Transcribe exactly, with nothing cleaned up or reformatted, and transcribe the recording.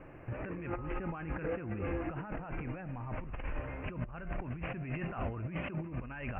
अवसर में भविष्यवाणी करते हुए कहा था कि वह महापुरुष जो भारत को विश्व विजेता और विश्व गुरु बनाएगा